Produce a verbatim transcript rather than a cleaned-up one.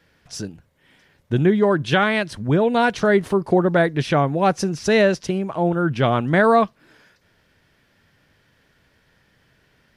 Watson. The New York Giants will not trade for quarterback Deshaun Watson, says team owner John Mara.